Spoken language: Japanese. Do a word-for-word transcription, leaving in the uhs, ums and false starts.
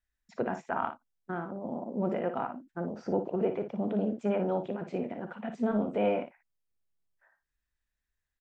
宿田さあのモデルがあのすごく売れてて、本当に一年納期待ちみたいな形なので、